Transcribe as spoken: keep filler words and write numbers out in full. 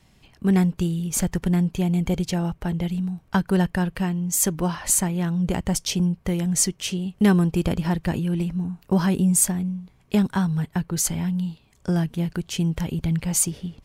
menanti satu penantian yang tiada jawapan darimu. Aku lakarkan sebuah sayang di atas cinta yang suci, namun tidak dihargai olehmu. Wahai insan yang amat aku sayangi, lagi aku cintai dan kasihi.